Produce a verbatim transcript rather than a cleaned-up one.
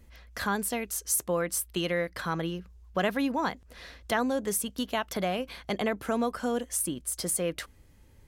Concerts, sports, theater, comedy, whatever you want. Download the SeatGeek app today and enter promo code SEATS to save twenty